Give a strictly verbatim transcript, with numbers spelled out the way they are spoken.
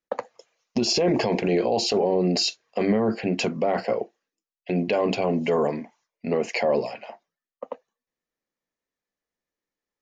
The same company also owns American Tobacco in downtown Durham, North Carolina.